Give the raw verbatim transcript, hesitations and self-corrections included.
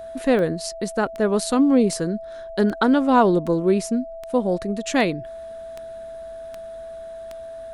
inference is that there was some reason, an unavowable reason, for halting the train.